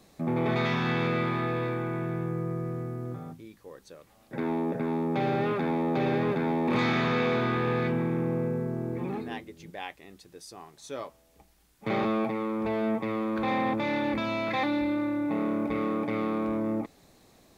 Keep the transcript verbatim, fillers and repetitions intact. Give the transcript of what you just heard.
E chord. So. And that gets you back into the song. So.